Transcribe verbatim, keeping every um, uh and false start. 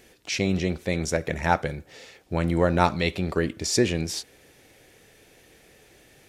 changing things that can happen when you are not making great decisions.